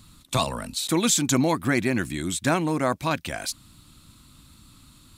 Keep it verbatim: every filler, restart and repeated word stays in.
tolerance. To listen to more great interviews, download our podcast.